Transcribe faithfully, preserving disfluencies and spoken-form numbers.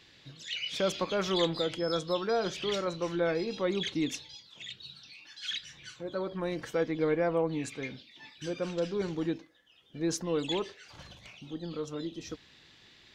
Сейчас покажу вам, как я разбавляю, что я разбавляю, и пою птиц. Это вот мои, кстати говоря, волнистые. В этом году им будет весной год. Будем разводить еще.